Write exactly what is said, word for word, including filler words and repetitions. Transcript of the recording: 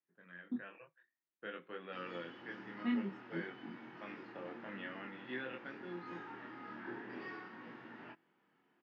tener el carro, pero pues la verdad es que sí me acuerdo pues cuando usaba camión y, y de repente uso.